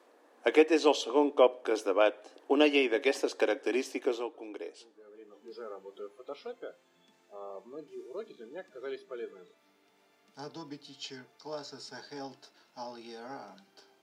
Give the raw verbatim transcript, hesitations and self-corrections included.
Aquest és el segon cop que es debat una llei d'aquestes característiques al Congrés. Adobe Teacher classes are held all year round.